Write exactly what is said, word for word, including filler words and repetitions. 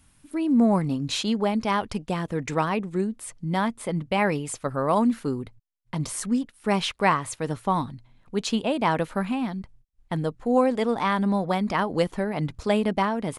Every morning she went out to gather dried roots, nuts, and berries for her own food, and sweet fresh grass for the fawn, which he ate out of her hand. And the poor little animal went out with her and played about as